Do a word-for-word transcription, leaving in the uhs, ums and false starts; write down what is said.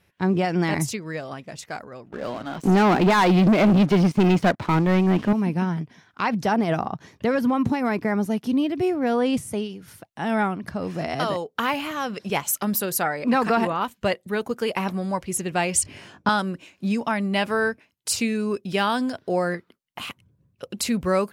I'm getting there. That's too real. I just got real real on us. No, yeah. You, you did you see me start pondering like, oh my God, I've done it all. There was one point where my grandma was like, you need to be really safe around COVID. Oh, I have. Yes. I'm so sorry. No, I'll go cut ahead. You off. But real quickly, I have one more piece of advice. Um, you are never too young or too broke